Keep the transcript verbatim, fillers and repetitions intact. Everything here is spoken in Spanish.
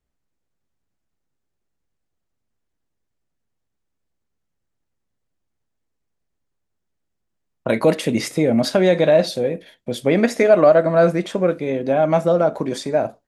Recorcholis, tío, no sabía que era eso, ¿eh? Pues voy a investigarlo ahora que me lo has dicho porque ya me has dado la curiosidad.